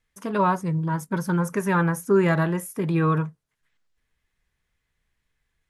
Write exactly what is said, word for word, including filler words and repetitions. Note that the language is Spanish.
que lo hacen, las personas que se van a estudiar al exterior.